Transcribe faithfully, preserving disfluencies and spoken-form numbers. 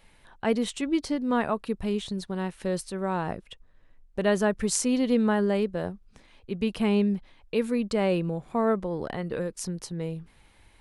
I distributed my occupations when I first arrived, but as I proceeded in my labour, it became every day more horrible and irksome to me.